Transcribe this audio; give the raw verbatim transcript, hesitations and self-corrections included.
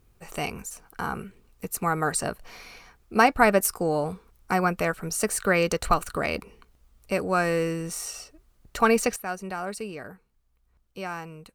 things. Um, it's more immersive. My private school, I went there from sixth grade to twelfth grade. It was twenty-six thousand dollars a year. And